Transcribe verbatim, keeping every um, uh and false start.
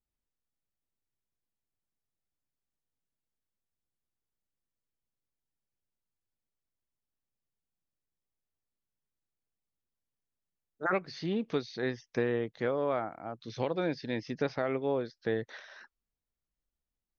Claro que sí, pues este quedo a, a tus órdenes si necesitas algo, este